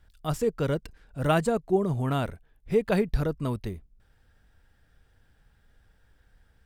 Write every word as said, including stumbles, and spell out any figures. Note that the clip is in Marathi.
असे करत राजा कोण होणार हे काही ठरत नव्हते.